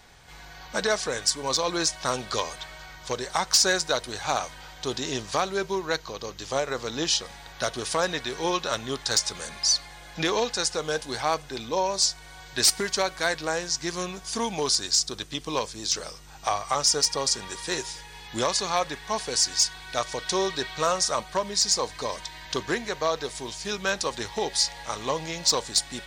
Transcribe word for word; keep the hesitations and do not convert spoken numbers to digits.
My dear friends, we must always thank God for the access that we have to the invaluable record of divine revelation that we find in the Old and New Testaments. In the Old Testament, we have the laws, the spiritual guidelines given through Moses to the people of Israel, our ancestors in the faith. We also have the prophecies that foretold the plans and promises of God to bring about the fulfillment of the hopes and longings of His people.